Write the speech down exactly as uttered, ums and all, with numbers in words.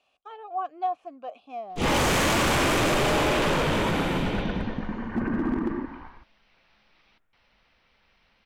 I don't want nothing but him.